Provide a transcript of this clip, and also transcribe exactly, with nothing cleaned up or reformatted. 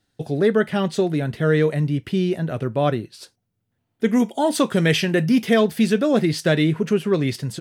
Local Labour Council, the Ontario N D P, and other bodies. The group also commissioned a detailed feasibility study, which was released in